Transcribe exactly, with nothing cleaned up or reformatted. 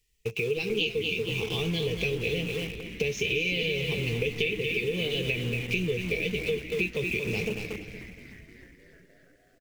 Kiểu lắng nghe câu chuyện của họ nên là tao nghĩ là tao sẽ học ngành báo chí để kiểu làm cái người kể thì câu cái câu chuyện đó.